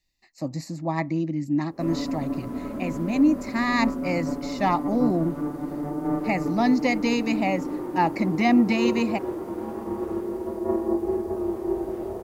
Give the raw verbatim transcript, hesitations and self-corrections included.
So this is why David is not going to strike him. As many times as Shaul has lunged at David, has uh, condemned David, has